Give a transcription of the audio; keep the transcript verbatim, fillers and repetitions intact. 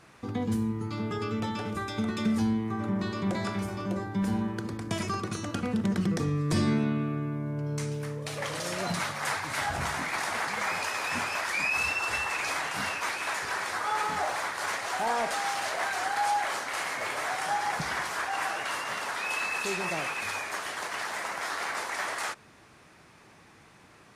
Tusen tack.